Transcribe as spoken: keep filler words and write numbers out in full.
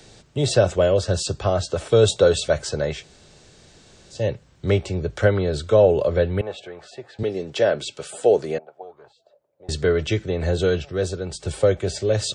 New South Wales has surpassed the first dose vaccination, meeting the Premier's goal of administering six million jabs before the end of August. Miz Berejiklian has urged residents to focus less